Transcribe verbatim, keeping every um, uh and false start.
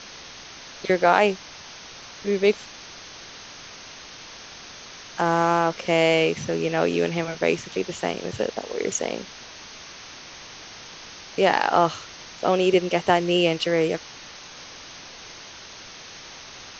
Your guy. Your big. Ah, okay. So you know, you and him are basically the same. Is it? Is that what you're saying? Yeah. Oh, if only you didn't get that knee injury.